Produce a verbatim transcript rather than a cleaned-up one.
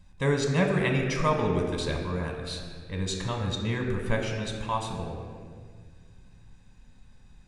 There is never any trouble with this apparatus. It has come as near perfection as possible.